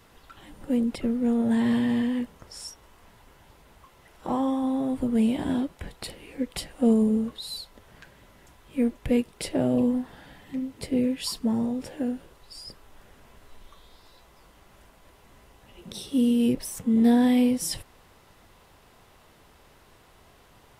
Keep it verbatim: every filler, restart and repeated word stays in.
I'm going to relax all the way up to your toes, your big toe and to your small toes. It keeps nice.